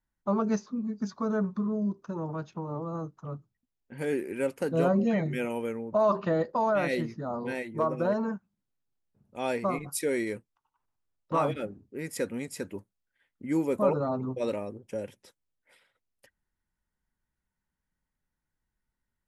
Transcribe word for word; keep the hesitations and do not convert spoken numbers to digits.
Oh, ma che, squ- che squadra brutta, no, facciamo un'altra. Eh, in realtà già Eh, poche che mi niente. erano venute. Ok, ora ci Meglio, siamo. meglio, Va dai. bene? Vai, Vabbè, inizio io. Ah, vai. vai, inizia tu, inizia tu. Juve, colore Quadrato. quadrato, certo.